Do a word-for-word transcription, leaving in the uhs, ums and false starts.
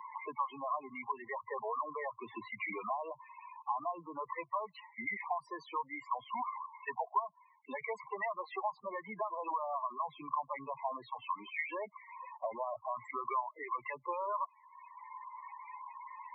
C'est en général au niveau des vertèbres lombaires que se situe le mal. Un mal de notre époque, huit Français sur dix en souffrent. C'est pourquoi la Caisse primaire d'assurance maladie d'Indre-et-Loire lance une campagne d'information sur le sujet. Elle a un slogan évocateur.